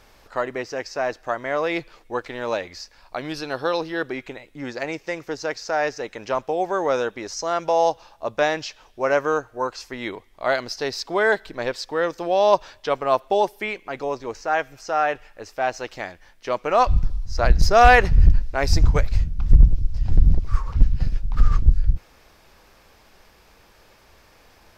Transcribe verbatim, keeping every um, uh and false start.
Cardio-based exercise, primarily working your legs. I'm using a hurdle here, but you can use anything for this exercise that you can jump over, whether it be a slam ball, a bench, whatever works for you. All right, I'm gonna stay square, keep my hips square with the wall, jumping off both feet. My goal is to go side from side as fast as I can. Jumping up, side to side, nice and quick.